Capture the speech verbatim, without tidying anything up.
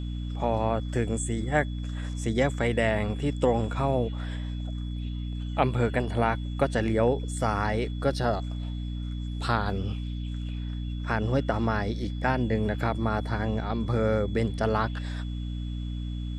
พอถึงสี่แยกสี่แยกไฟแดงที่ตรงเข้าอำเภอกันทะลักก็จะเลี้ยวซ้ายก็จะผ่านผ่านห้วยตาไม้อีกด้านหนึ่งนะครับมาทางอำเภอเบญจลักษณ์